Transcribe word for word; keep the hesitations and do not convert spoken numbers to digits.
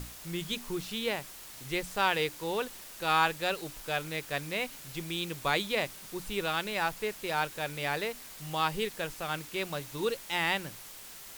मिगी खुशी ऐ जे साढ़े कोल कारगर उपकरणें कन्नै जमीन बाहियै उस्सी राह्‌ने आस्तै त्यार करने आह्‌ले माहिर करसानके मजदूर हैन।